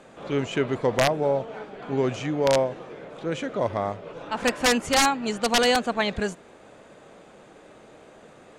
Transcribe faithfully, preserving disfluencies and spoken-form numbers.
w którym się wychowało, urodziło, które się kocha. A frekwencja niezadowalająca, panie prezydencie?